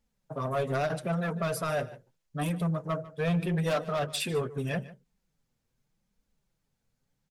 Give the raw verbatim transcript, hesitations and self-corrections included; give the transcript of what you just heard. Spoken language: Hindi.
तो हवाई जहाज करने को पैसा है, नहीं तो मतलब ट्रेन की भी यात्रा अच्छी होती है।